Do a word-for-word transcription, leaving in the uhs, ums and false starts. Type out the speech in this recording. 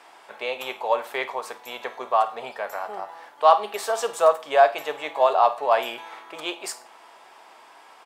हैं कि ये कॉल फेक हो सकती है जब कोई बात नहीं कर रहा था। तो आपने किस तरह से ऑब्जर्व किया कि जब ये कॉल आपको आई कि ये इस